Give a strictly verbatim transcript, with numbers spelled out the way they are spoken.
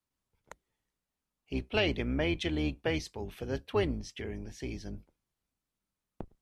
He played in Major League Baseball for the Twins during the season.